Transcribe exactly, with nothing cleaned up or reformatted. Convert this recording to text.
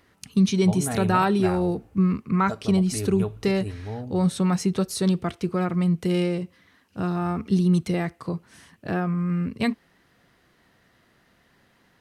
incidenti stradali o mh, macchine distrutte o insomma situazioni particolarmente uh, limite, ecco. Um, e anche